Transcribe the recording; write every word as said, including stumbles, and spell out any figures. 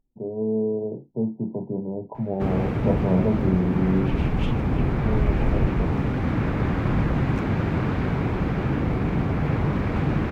de, pues tipo tiene como personas así, eh,